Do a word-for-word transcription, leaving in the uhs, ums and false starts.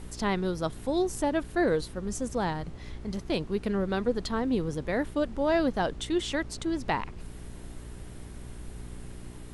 This time it was a full set of furs for Missus Ladd, and to think we can remember the time he was a barefoot boy without two shirts to his back.